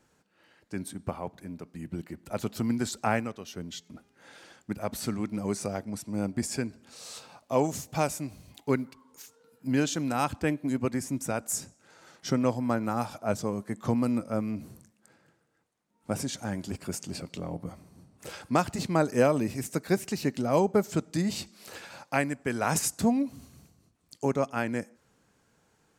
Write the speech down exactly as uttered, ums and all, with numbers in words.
den es überhaupt in der Bibel gibt. Also zumindest einer der schönsten. Mit absoluten Aussagen muss man ein bisschen aufpassen. Und mir ist im Nachdenken über diesen Satz schon noch einmal nach, also gekommen, ähm, was ist eigentlich christlicher Glaube? Mach dich mal ehrlich, ist der christliche Glaube für dich eine Belastung oder eine